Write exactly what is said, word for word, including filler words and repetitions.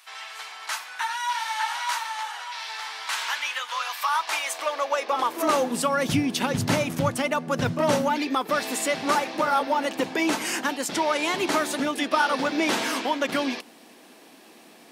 Blown away by my flows, or a huge house paid for, tied up with a bow. I need my verse to sit right where I want it to be, and destroy any person who'll do battle with me. On the go, you